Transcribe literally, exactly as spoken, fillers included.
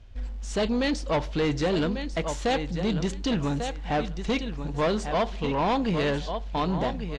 Segments of flagellum, except the distal ones, have thick whorls of long hairs on them.